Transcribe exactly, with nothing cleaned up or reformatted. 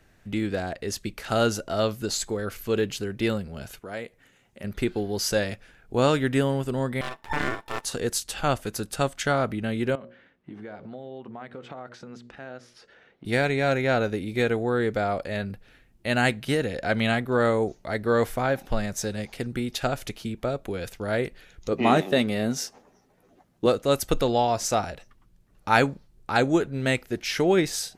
do that is because of the square footage they're dealing with, right? And people will say, well, you're dealing with an organic, it's, it's tough. It's a tough job. You know, you don't, you've got mold, mycotoxins, pests, yada, yada, yada, that you got to worry about. And, and I get it. I mean, I grow, I grow five plants and it can be tough to keep up with, right? But my mm. thing is, let, let's put the law aside. I, I wouldn't make the choice